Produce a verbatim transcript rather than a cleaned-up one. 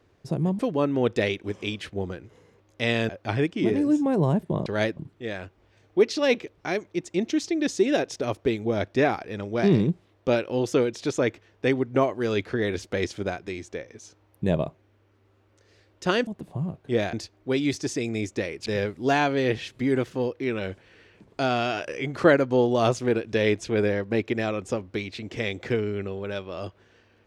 It's like, Mum, for one more date with each woman. And I think he let is. Let me live my life, Mum. Right? Yeah. Which, like, I, it's interesting to see that stuff being worked out in a way. Mm. But also, it's just like they would not really create a space for that these days. Never. Time. What the fuck? Yeah. And we're used to seeing these dates. They're lavish, beautiful, you know, uh, incredible last minute dates where they're making out on some beach in Cancun or whatever.